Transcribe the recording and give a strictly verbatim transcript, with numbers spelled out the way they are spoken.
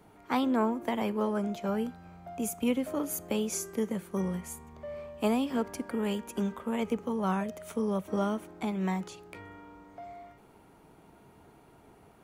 I know that I will enjoy this beautiful space to the fullest, and I hope to create incredible art full of love and magic.